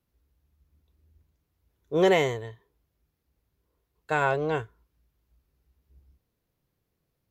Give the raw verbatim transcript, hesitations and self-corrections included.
Ngene. Kanga.